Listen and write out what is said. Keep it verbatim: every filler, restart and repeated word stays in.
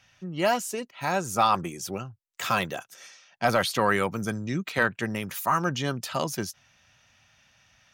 Yes, it has zombies. Well, kinda. As our story opens, a new character named Farmer Jim tells his